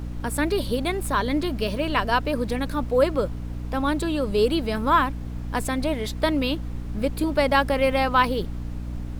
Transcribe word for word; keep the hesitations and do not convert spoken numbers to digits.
असां जे हेॾनि सालनि जे गहरे लाॻापे हुजण खां पोइ बि तव्हां जो इहो वेरी वहिंवारु असां जे रिश्तनि में विथियूं पैदा करे रहियो आहे।